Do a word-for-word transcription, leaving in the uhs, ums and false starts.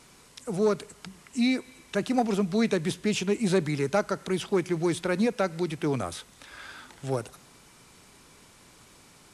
Вот. И таким образом будет обеспечено изобилие. Так, как происходит в любой стране, так будет и у нас. Вот.